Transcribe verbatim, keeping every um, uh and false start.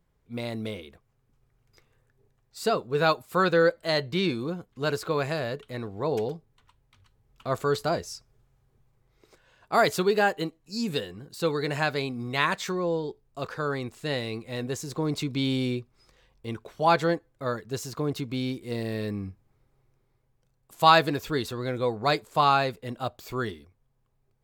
man-made. So, without further ado, let us go ahead and roll our first dice. All right, so we got an even. So we're going to have a natural occurring thing, and this is going to be in quadrant, or this is going to be in five and a three. So we're going to go right five and up three.